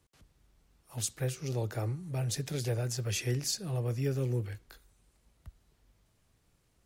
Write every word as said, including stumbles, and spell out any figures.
Els presos del camp van ser traslladats a vaixells a la badia de Lübeck.